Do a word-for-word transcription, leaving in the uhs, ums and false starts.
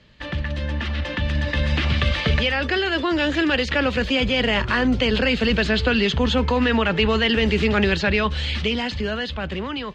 Y el alcalde de Cuenca, Ángel Mariscal, ofrecía ayer ante el rey Felipe sexto el discurso conmemorativo del veinticinco aniversario de las ciudades patrimonio.